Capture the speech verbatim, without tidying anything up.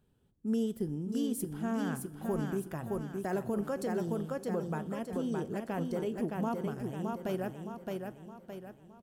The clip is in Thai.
มีถึงยี่สิบห้าคนด้วยกันแต่ละคนก็จะละคนก็จะบทบาทหน้าที่และการจะได้ถูกมอบหมายว่าไปรับไปรับไปรับ